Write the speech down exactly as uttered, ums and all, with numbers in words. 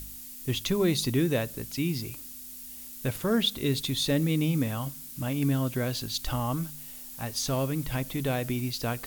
There's two ways to do that that's easy. The first is to send me an email. My email address is tom at solving type two diabetes dot